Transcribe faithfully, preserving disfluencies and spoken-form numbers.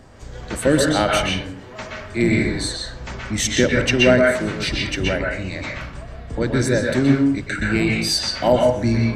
The first option is you step with your right foot, shoot with your right hand. What does that do? It creates offbeat